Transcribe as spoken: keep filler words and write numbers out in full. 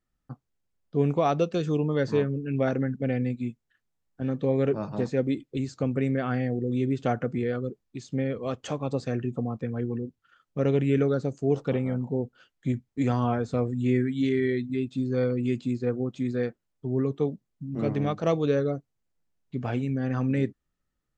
तो उनको आदत है शुरू में वैसे हाँ एनवायरनमेंट में रहने की, है ना। तो अगर हाँ हाँ जैसे अभी इस कंपनी में आए हैं वो लोग, ये भी स्टार्टअप ही है, अगर इसमें अच्छा खासा सैलरी कमाते हैं भाई वो लोग। और अगर ये लोग ऐसा फोर्स हाँ करेंगे हाँ उनको कि यहाँ ऐसा ये ये ये चीज़ है, ये चीज़ है, वो चीज़ है, तो वो लोग तो, उनका हम्म दिमाग हम्म खराब हो जाएगा कि भाई मैंने हमने हम्म,